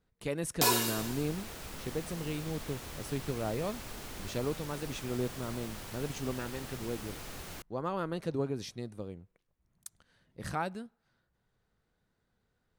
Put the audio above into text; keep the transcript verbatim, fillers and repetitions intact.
כנס כזה עם מאמנים, שבעצם ראינו אותו, עשו איתו ראיון, ושאלו אותו מה זה בשבילו להיות מאמן, מה זה בשבילו מאמן כדורגל. הוא אמר מאמן כדורגל זה שני דברים. אחד,